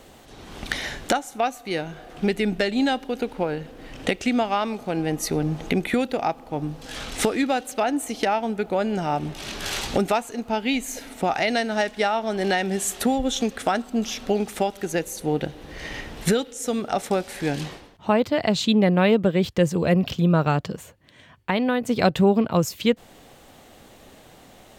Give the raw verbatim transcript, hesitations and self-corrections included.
Das, was wir mit dem Berliner Protokoll, der Klimarahmenkonvention, dem Kyoto-Abkommen vor über zwanzig Jahren begonnen haben und was in Paris vor eineinhalb Jahren in einem historischen Quantensprung fortgesetzt wurde, wird zum Erfolg führen. Heute erschien der neue Bericht des U N-Klimarates. einundneunzig Autoren aus vier